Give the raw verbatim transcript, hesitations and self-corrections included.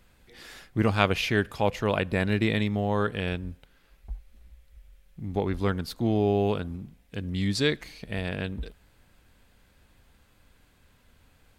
We don't have a shared cultural identity anymore in what we've learned in school and, and music. And